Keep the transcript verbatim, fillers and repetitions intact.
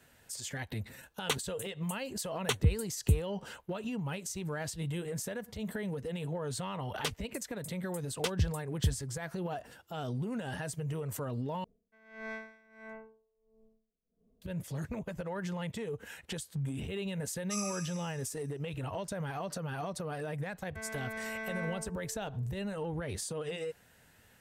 It's distracting. Um, so it might, so on a daily scale, what you might see Veracity do, instead of tinkering with any horizontal, I think it's going to tinker with this origin line, which is exactly what uh, Luna has been doing for a long been flirting with an origin line too, just hitting an ascending origin line and say that making an all-time high, all-time high, all-time high, like that type of stuff. And then once it breaks up, then it will race. So it